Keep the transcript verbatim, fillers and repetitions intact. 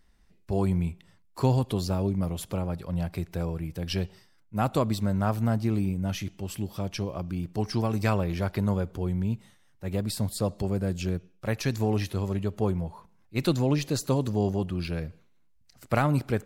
pojmy. Koho to zaujíma rozprávať o nejakej teórii. Takže na to, aby sme navnadili našich poslucháčov, aby počúvali ďalej, že aké nové pojmy, tak ja by som chcel povedať, že prečo je dôležité hovoriť o pojmoch. Je to dôležité z toho dôvodu, že v právnych